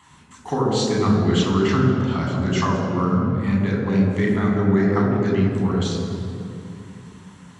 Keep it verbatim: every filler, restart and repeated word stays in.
Corks did not wish to return to the hut of the Charlton burner, and at length they found their way out of the deep forest.